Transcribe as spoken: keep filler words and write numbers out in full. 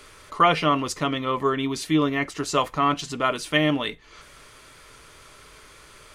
crush on was coming over and he was feeling extra self-conscious about his family.